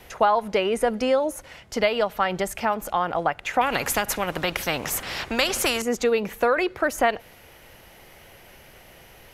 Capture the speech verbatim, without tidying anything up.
twelve days of deals. Today you'll find discounts on electronics. That's one of the big things. Macy's is doing thirty percent